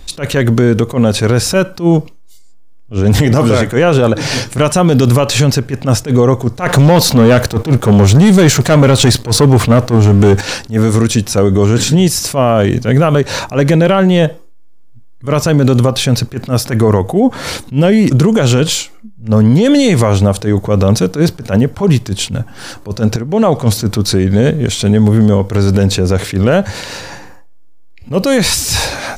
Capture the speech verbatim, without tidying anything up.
tak jakby dokonać resetu, że niech dobrze tak się kojarzy, ale wracamy do dwa tysiące piętnastego roku tak mocno, jak to tylko możliwe i szukamy raczej sposobów na to, żeby nie wywrócić całego orzecznictwa i tak dalej, ale generalnie wracajmy do dwa tysiące piętnastego roku. No i druga rzecz, no nie mniej ważna w tej układance, to jest pytanie polityczne, bo ten Trybunał Konstytucyjny, jeszcze nie mówimy o prezydencie za chwilę, no to jest